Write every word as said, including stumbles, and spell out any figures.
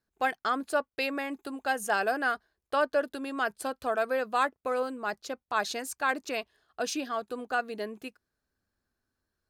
पण आमचो पेमेंट तुमकां जालो ना तो तर तुमी मातसो थोडो वेळ वाट पळोवन मातशें पाशेंस काडचें अशी हांव तुमकां विनंती